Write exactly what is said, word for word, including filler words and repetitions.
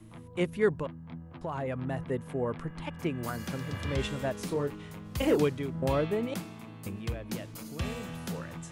If your book apply a method for protecting one from information of that sort, it would do more than anything you have yet claimed for it.